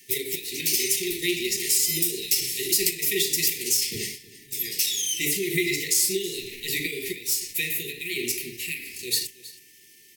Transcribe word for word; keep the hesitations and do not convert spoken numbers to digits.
we have quick, remember the atomic radius gets smaller. As you can finish in two seconds. The atomic radius gets smaller as you go across, therefore the ions can pack closer to us.